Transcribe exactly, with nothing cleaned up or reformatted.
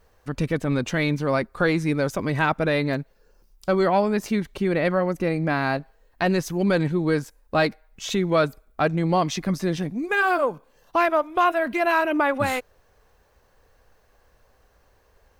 for tickets, and the trains were like crazy, and there was something happening, and, and we were all in this huge queue, and everyone was getting mad. And this woman who was like, she was a new mom, she comes in and she's like, "No, I'm a mother, get out of my way."